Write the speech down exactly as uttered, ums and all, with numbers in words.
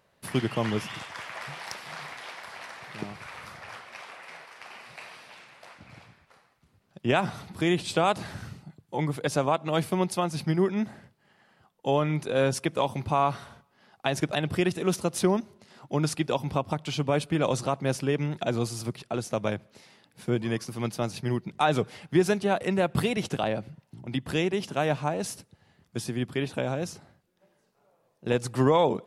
früh gekommen bist. Ja, Predigtstart. Ungefähr, es erwarten euch fünfundzwanzig Minuten und äh, es gibt auch ein paar, es gibt eine Predigtillustration und es gibt auch ein paar praktische Beispiele aus Radmehrs Leben. Also es ist wirklich alles dabei für die nächsten fünfundzwanzig Minuten. Also, wir sind ja in der Predigtreihe und die Predigtreihe heißt, wisst ihr, wie die Predigtreihe heißt? Let's Grow.